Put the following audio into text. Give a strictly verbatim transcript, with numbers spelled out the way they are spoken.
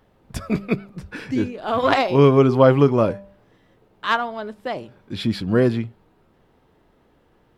D O A. What what his wife look like? I don't want to say. Is she some Reggie?